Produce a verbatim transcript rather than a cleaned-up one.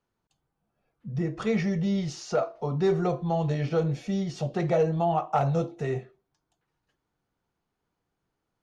Des préjudices au développement des jeunes filles sont également à noter.